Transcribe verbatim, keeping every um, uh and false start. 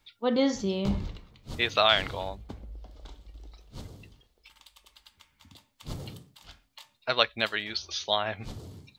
What is he? He's the Iron Golem. I've like never used the slime.